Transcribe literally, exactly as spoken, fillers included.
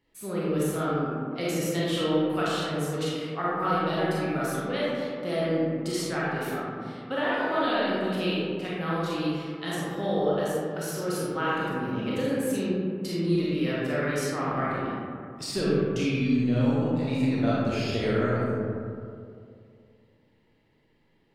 wrestling with some existential questions which are probably better to be wrestled with than distracted from. But I don't want to implicate technology as a whole as a source of lack of meaning. It doesn't seem to me to be a very strong argument. So, do you know anything about the share of